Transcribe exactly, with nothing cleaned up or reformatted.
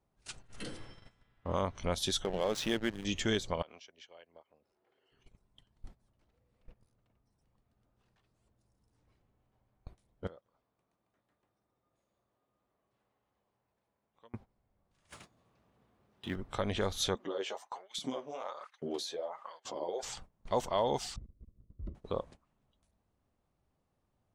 Ah, Knastis, komm raus. Hier, bitte die Tür jetzt mal anständig reinmachen. Ja. Komm. Die kann ich auch so gleich auf groß machen. Ah, groß, ja. Auf, auf. Auf, auf. So.